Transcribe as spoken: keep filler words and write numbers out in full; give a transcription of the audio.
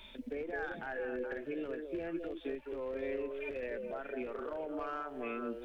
Vera al tres mil novecientos, esto es eh, Barrio Roma, en